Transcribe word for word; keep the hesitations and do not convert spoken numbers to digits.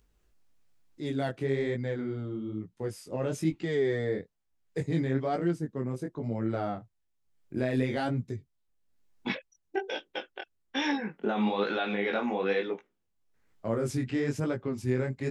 y la que en el, pues ahora sí que en el barrio se conoce como la, la elegante. La, mo- la negra modelo. Ahora sí que esa la consideran que